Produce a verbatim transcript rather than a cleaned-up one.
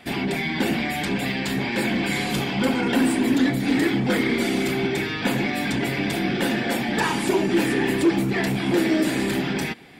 Not so easy to get free.